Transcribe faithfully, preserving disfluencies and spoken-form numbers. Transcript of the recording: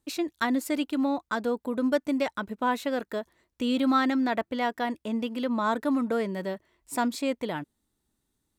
ഷൻ അനുസരിക്കുമോ അതോ കുടുംബത്തിന്റെ അഭിഭാഷകർക്ക് തീരുമാനം നടപ്പിലാക്കാൻ എന്തെങ്കിലും മാർഗമുണ്ടോ എന്നത് സംശയത്തിലാണ്.